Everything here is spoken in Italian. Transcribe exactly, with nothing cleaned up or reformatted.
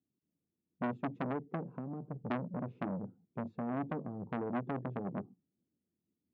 Gli succedette Hamad bin Rashid, in seguito a un colorito episodio.